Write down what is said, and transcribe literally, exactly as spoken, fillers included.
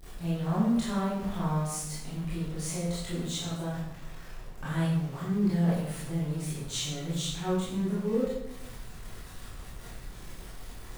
A long time passed, and people said to each other, "I wonder if there is a church out in the wood."